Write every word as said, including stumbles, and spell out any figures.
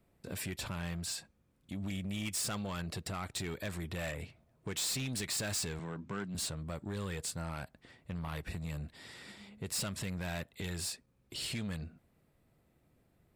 a few times, we need someone to talk to every day, which seems excessive or burdensome, but really it's not, in my opinion. It's something that is human.